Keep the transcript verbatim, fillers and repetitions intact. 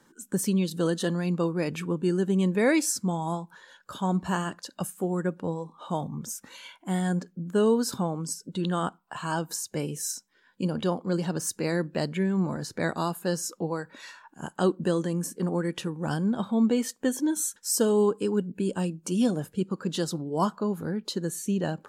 the Seniors Village and Rainbow Ridge will be living in very small, compact, affordable homes. And those homes do not have space, you know, don't really have a spare bedroom or a spare office or uh, outbuildings in order to run a home-based business. So it would be ideal if people could just walk over to the C E D A